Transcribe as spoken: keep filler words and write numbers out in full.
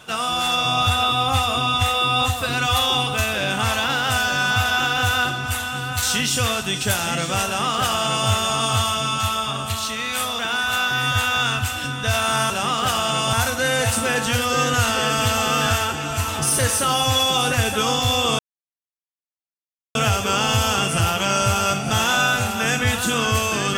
فراق حرم چی شد کربلا شیورم دردت به جونم سه سال دورم از حرم من نمیتونم